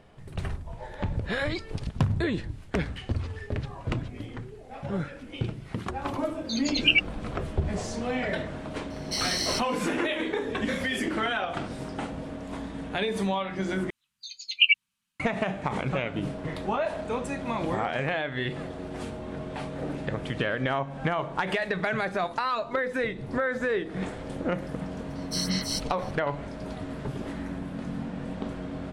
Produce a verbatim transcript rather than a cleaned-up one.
Hey! Hey! That wasn't me! I swear! Jose! You piece of crap! I need some water because it's hot and heavy. What? Don't take my word. Hot and heavy. Don't you dare. No, no. I can't defend myself. Ow! Mercy! Mercy! Oh, no.